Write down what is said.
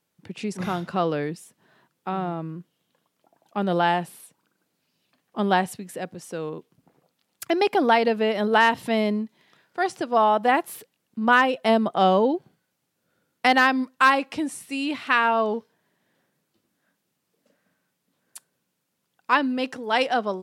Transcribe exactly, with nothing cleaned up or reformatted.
Patrice Kahn Colors. Um, on the last, on last week's episode, and making light of it and laughing. First of all, that's my M O, and I'm I can see how I make light of a